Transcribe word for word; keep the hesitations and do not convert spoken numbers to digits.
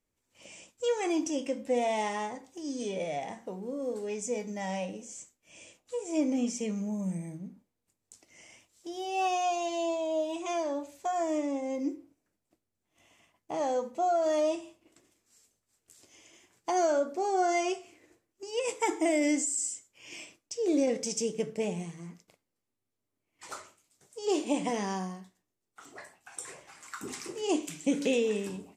You want to take a bath? Yeah. Ooh, is it nice? Is it nice and warm? Yay! How fun! Oh boy! Oh boy! Yes! Do you love to take a bath? Yeah! Yay!